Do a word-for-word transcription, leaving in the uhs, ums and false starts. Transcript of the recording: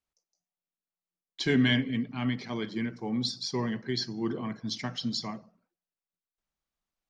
Two men in army colored uniforms sawing a piece of wood on a construction site.